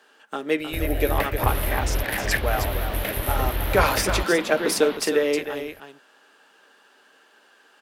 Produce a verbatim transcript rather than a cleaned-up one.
Uh, maybe you will get on a podcast as well. Um, gosh, such a great episode today. I, I'm